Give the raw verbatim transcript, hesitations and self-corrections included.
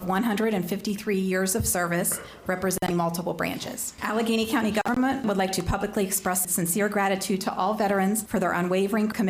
one hundred fifty-three years of service representing multiple branches. Allegheny County government would like to publicly express sincere gratitude to all veterans for their unwavering commitment